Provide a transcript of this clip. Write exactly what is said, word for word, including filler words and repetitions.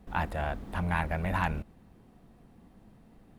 อาจจะทำงานกันไม่ทัน